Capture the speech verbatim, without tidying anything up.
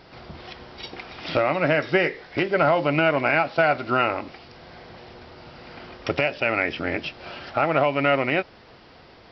So I'm going to have Vic, he's going to hold the nut on the outside of the drum. Put that seven eighths wrench. I'm going to hold the nut on the inside.